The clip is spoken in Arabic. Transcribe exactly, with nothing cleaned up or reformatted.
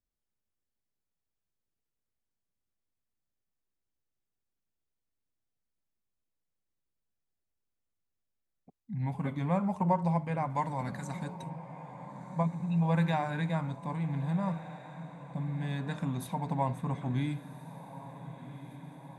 المخرج المخرج برضه حب يلعب برضه على كذا حتة. بعد كده هو رجع رجع من الطريق من هنا، قام داخل لأصحابه، طبعا فرحوا بيه.